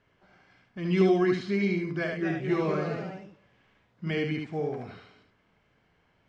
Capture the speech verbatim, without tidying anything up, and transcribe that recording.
and you will receive that your joy may be full.